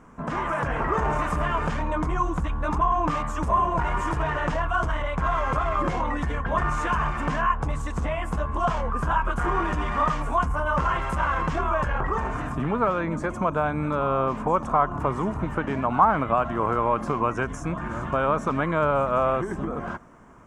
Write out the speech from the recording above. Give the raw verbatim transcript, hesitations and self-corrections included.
You better lose yourself in the music the moment you own it. You better never let it go. You only get one shot, do not miss your chance to blow. This opportunity comes once in a lifetime. You better lose yourself. Ich muss allerdings jetzt mal deinen äh, Vortrag versuchen für den normalen Radiohörer zu übersetzen, weil du hast eine Menge äh,